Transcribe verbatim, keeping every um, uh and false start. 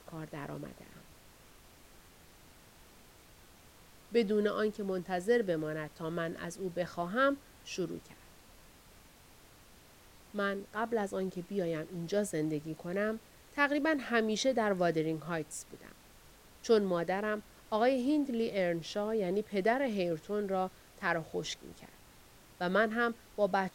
کار در آمده‌ام. بدون آنکه منتظر بماند تا من از او بخواهم شروع کرد. من قبل از آنکه بیایم اینجا زندگی کنم تقریبا همیشه در وادرینگ هایتس بودم. چون مادرم آقای هیندلی ارنشا یعنی پدر هیرتون را تر و خشک می‌کرد و من هم با بچه